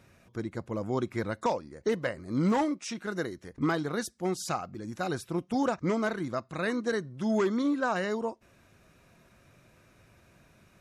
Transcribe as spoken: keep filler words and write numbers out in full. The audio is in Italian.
per i capolavori che raccoglie. Ebbene, non ci crederete, ma il responsabile di tale struttura non arriva a prendere duemila euro